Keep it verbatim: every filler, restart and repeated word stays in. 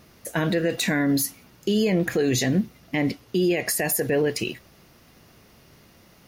under the terms e-inclusion and e-accessibility.